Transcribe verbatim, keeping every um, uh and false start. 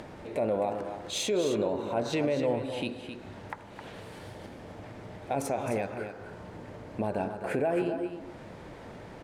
たのは週の初めの日。朝早く、まだ暗い